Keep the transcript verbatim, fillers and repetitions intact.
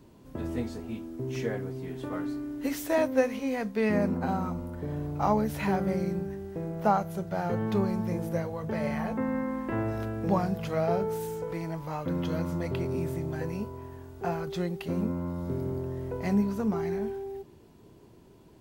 the things that he shared with you as far as... He said that he had been um, always having thoughts about doing things that were bad. One, drugs, being involved in drugs, making easy money, uh, drinking, and he was a minor.